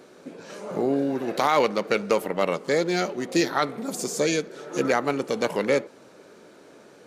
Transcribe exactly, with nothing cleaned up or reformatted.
وتعاود لابيل دوفر مرة ثانية ويتيح عند نفس السيد اللي عملنا تدخلات.